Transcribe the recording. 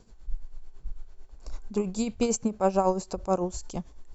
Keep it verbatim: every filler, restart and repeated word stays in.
другие песни пожалуйста по русски